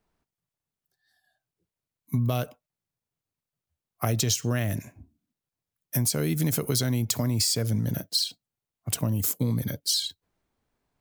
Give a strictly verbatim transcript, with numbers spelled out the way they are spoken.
But I just ran. And so even if it was only twenty-seven minutes or twenty-four minutes,